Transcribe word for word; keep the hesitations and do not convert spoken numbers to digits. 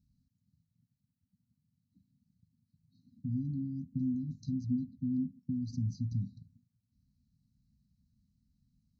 When you believe things make you more sensitive.